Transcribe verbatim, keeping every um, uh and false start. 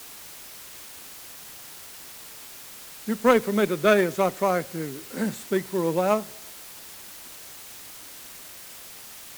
You pray for me today as I try to speak for a while.